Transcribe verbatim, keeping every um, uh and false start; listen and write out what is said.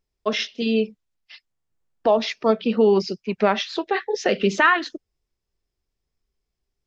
Post, post-punk russo, tipo, eu acho super conceito. Isso, ah, eu escuto